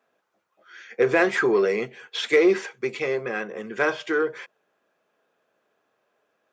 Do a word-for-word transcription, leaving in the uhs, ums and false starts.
Eventually, Scaife became an investor